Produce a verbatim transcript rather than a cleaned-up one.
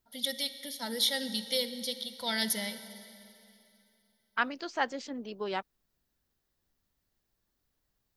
আপনি যদি একটু সাজেশন দিতেন যে কি করা যায়। আমি তো সাজেশন দিবই।